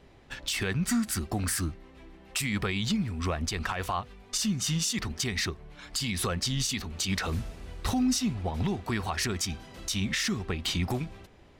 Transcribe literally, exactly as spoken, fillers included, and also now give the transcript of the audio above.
全资子公司，具备应用软件开发、信息系统建设、计算机系统集成、通信网络规划设计及设备提供、